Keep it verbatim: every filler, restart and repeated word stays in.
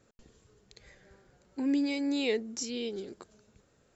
у меня нет денег